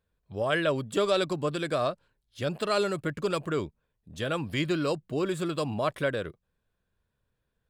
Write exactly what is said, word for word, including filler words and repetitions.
వాళ్ళ ఉద్యోగాలకు బదులుగా యంత్రాలను పెట్టుకున్నప్పుడు జనం వీధుల్లో పోలీసులతో మాట్లాడారు.